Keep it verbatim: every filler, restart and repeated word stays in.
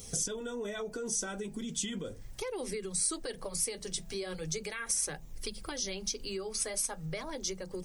A ação não é alcançada em Curitiba. Quer ouvir um super concerto de piano de graça? Fique com a gente e ouça essa bela dica cultural.